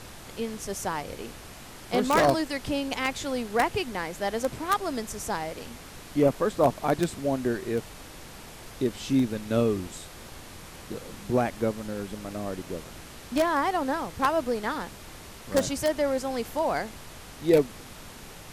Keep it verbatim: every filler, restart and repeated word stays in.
in society. And Martin off, Luther King actually recognized that as a problem in society. Yeah, first off, I just wonder if if she even knows the black governor is a minority governor. Yeah, I don't know. Probably not. Because right. she said there was only four. Yeah,